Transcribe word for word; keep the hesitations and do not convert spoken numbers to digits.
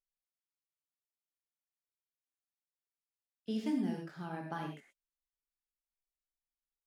Even though car bike